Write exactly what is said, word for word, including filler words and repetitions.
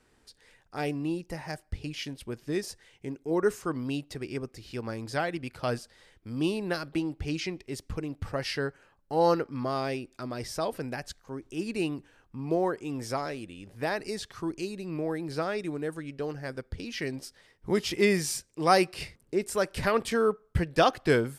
I need to have patience with this in order for me to be able to heal my anxiety, because me not being patient is putting pressure on my on myself, and that's creating more anxiety. That is creating more anxiety whenever you don't have the patience, which is like, it's like counterproductive